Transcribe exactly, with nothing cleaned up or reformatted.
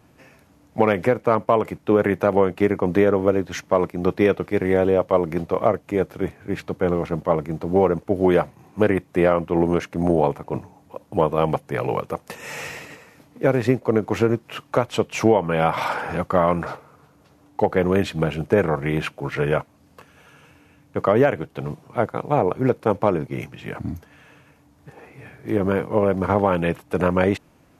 Monen kertaan palkittu eri tavoin kirkon tiedonvälityspalkinto, tietokirjailijapalkinto, arkkiatri Risto Pelkosen palkinto, vuoden puhuja. Merittiä on tullut myöskin muualta kuin omalta ammattialueelta. Jari Sinkkonen, kun sä nyt katsot Suomea, joka on kokenut ensimmäisen terrori-iskunsa ja joka on järkyttänyt aika lailla yllättävän paljonkin ihmisiä. Mm. Ja me olemme havainneet, että nämä